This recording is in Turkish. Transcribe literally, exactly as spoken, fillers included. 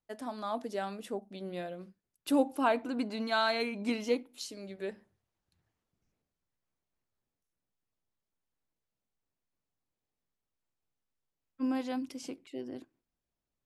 Tam ne yapacağımı çok bilmiyorum. Çok farklı bir dünyaya girecekmişim gibi. Umarım. Teşekkür ederim.